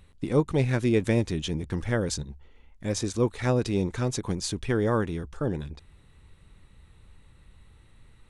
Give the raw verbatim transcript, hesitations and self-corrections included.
The oak may have the advantage in the comparison, as his locality and consequent superiority are permanent.